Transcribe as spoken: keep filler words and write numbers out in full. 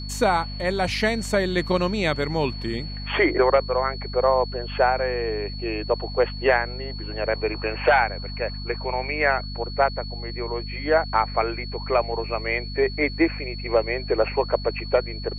È la scienza e l'economia per molti? Sì, dovrebbero anche però pensare che dopo questi anni bisognerebbe ripensare, perché l'economia portata come ideologia ha fallito clamorosamente e definitivamente la sua capacità di interpretare